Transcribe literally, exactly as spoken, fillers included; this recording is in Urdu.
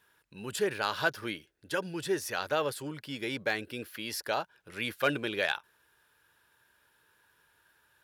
مجھے راحت ہوئی جب مجھے زیادہ وصول کی گئی بینکنگ فیس کا ری فنڈ مل گیا۔